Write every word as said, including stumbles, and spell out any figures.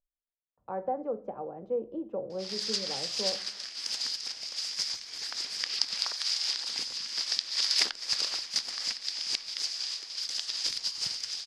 而单就甲烷这一种温室气体来说，